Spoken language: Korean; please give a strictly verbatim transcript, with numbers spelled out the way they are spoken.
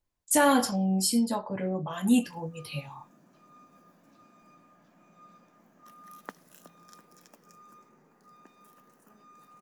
진짜 정신적으로 많이 도움이 돼요.